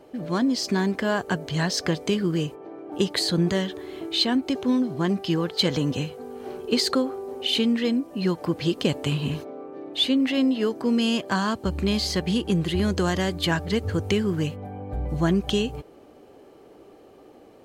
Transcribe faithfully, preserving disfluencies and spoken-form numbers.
One स्नान का अभ्यास करते हुए एक सुंदर शांतिपूर्ण वन की ओर चलेंगे। इसको शिनरिन योकु भी कहते हैं। शिनरिन योकु में आप अपने सभी इंद्रियों द्वारा जागृत होते हुए वन के